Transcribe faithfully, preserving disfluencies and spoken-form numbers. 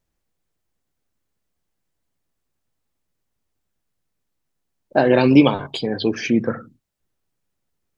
Eh, grandi macchine sono uscite.